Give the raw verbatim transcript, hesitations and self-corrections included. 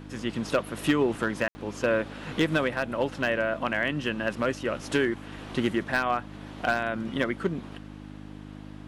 You can stop for fuel, for example. So even though we had an alternator on our engine, as most yachts do, to give you power, um, you know, we couldn't